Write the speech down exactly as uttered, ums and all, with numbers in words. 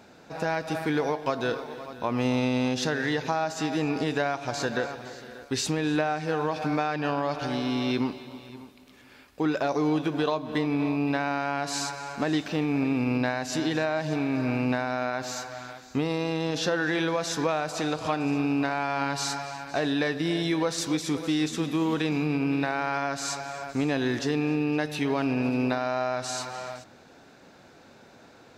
في العقد ومن شر حاسد إذا حسد. بسم الله الرحمن الرحيم. قل أعوذ برب الناس ملك الناس إله الناس من شر الوسواس الخناس الذي يوسوس في صدور الناس من الجنة والناس.